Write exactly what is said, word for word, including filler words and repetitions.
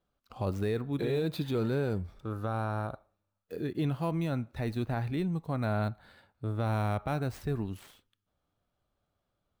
حاضر بوده. چه جالب. و اینها میان تجزیه و تحلیل میکنن و بعد از سه روز